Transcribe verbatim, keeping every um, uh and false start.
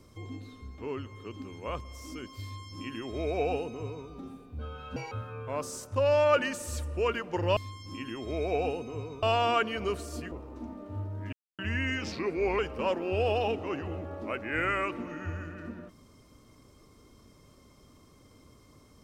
Только двадцать миллионов остались в поле брать миллионов, а не навсегда. Ли живой дорогою победы.